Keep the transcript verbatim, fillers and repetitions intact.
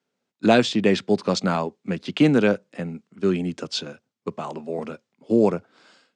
Luister je deze podcast nou met je kinderen en wil je niet dat ze bepaalde woorden horen,